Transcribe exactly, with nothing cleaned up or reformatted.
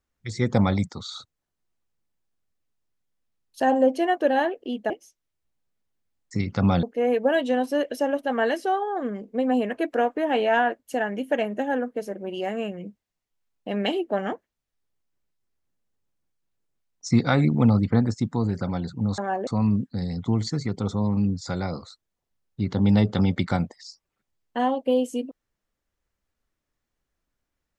especie de tamalitos. O sea, leche natural y tamales. Sí, tamal. Ok, bueno, yo no sé, o sea, los tamales son, me imagino que propios allá serán diferentes a los que servirían en, en México, ¿no? Sí, hay, bueno, diferentes tipos de tamales. Unos Tamales. son eh, dulces y otros son salados. Y también hay también picantes. Ah, ok, sí.